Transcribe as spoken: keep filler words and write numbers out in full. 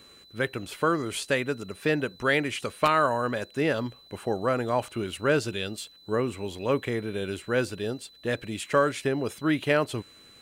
The victims further stated the defendant brandished a firearm at them before running off to his residence. Rose was located at his residence. Deputies charged him with three counts of